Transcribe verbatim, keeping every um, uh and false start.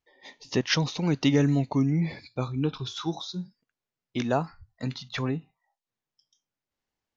Cette chanson est également connue par une autre source, et là, intitulée '.